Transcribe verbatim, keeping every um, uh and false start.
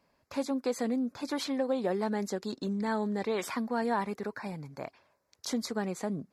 태종께서는 태조실록을 열람한 적이 있나 없나를 상고하여 아뢰도록 하였는데 춘추관에선